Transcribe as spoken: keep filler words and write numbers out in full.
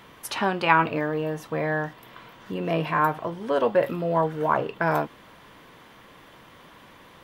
tone down areas where you may have a little bit more white, uh,